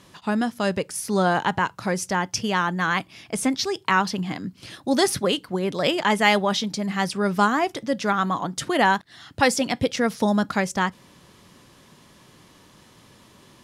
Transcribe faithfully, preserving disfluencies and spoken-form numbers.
homophobic slur about co-star T R Knight, essentially outing him. Well, this week, weirdly, Isaiah Washington has revived the drama on Twitter, posting a picture of former co-star